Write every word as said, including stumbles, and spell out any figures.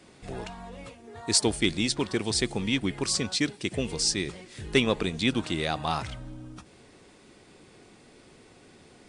Estou feliz por ter você comigo e por sentir que com você tenho aprendido o que é amar.